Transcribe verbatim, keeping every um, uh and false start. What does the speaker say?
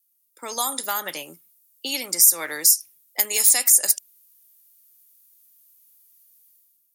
prolonged vomiting, eating disorders, and the effects of